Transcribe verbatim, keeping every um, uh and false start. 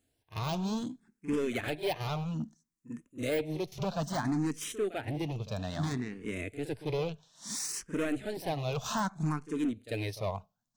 암이 그 약이 암 내부로 들어가지 않으면 치료가 안 되는 거잖아요. 네네. 예, 그래서 그걸 그러한 현상을 화학공학적인 입장에서